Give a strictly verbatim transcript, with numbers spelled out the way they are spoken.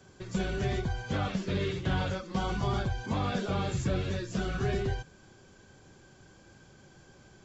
Misery got me out of my mind. My life's a misery.